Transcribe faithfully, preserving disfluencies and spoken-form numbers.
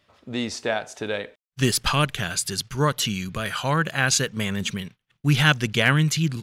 these stats today. This podcast is brought to you by Hard Asset Management. We have the guaranteed